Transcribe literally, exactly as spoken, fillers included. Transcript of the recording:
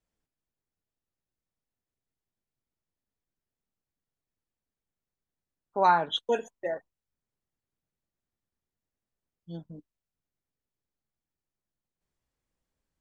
Claro, esclarecer. Uhum.